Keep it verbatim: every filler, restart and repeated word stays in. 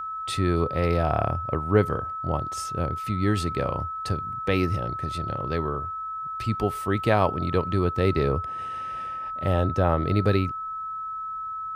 to a uh, a river once uh, a few years ago to bathe him because, you know, they were people freak out when you don't do what they do. And um, anybody